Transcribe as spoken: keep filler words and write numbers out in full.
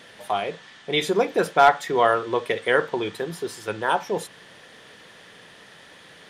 And you should link this back to our look at air pollutants. This is a natural